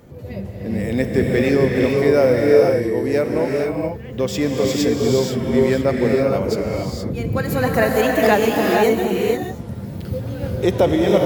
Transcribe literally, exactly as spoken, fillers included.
En, en este periodo que nos queda de, de gobierno, doscientas sesenta y dos viviendas pueden avanzar. ¿Y cuáles son las características de estas viviendas? Estas viviendas